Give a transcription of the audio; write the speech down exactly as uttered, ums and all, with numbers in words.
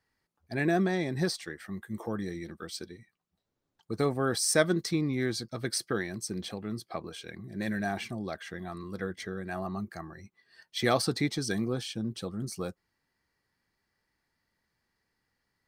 and an M A in history from Concordia University. With over seventeen years of experience in children's publishing and international lecturing on literature in L M Montgomery, she also teaches English and children's lit.